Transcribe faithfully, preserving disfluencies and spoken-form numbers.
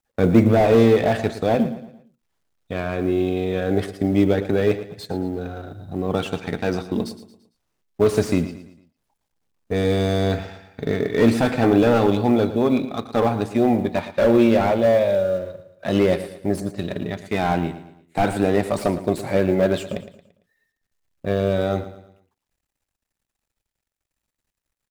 أديك بقى إيه آخر سؤال، يعني نختم بيه بقى كده إيه، عشان آه، أنا ورايا شوية حاجات عايز أخلصها. بص يا سيدي، آه، آه، إيه الفاكهة من اللي أنا هقولهم لك دول أكتر واحدة فيهم بتحتوي على ألياف، نسبة الألياف فيها عالية؟ أنت عارف الألياف أصلا بتكون صحية للمعدة شوية. آه،